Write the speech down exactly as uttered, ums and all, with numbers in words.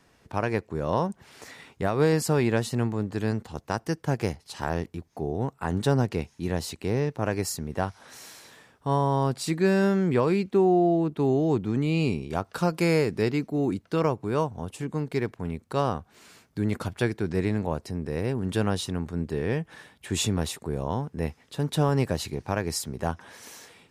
바라겠고요. 야외에서 일하시는 분들은 더 따뜻하게 잘 입고 안전하게 일하시길 바라겠습니다. 어, 지금 여의도도 눈이 약하게 내리고 있더라고요. 어, 출근길에 보니까 눈이 갑자기 또 내리는 것 같은데 운전하시는 분들 조심하시고요. 네, 천천히 가시길 바라겠습니다.